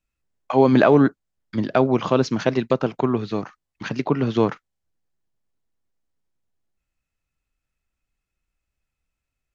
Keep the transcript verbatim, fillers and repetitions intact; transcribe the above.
هو من الاول، من الاول خالص مخلي البطل كله هزار، مخليه كله هزار.